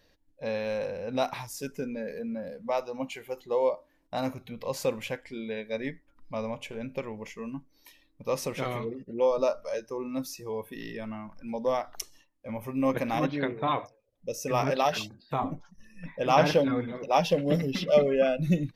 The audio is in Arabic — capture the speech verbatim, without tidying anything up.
آه لا، حسيت ان ان بعد الماتش اللي فات اللي هو انا كنت متاثر بشكل غريب بعد ماتش الانتر وبرشلونه، متاثر بشكل اه غريب اللي هو لا بقيت اقول لنفسي هو في ايه، انا الموضوع المفروض ان هو بس كان الماتش عادي كان و... صعب. بس الع... الماتش العش كان صعب. انت عارف العشم لو لو العشم وحش قوي يعني.